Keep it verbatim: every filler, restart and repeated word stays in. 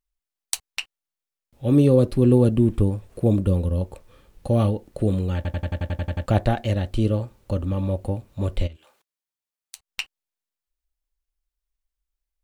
Omiyowa thuolo waduto kuom dongruok koa kuom ng'ato kata e ratiro kod mamoko motelo.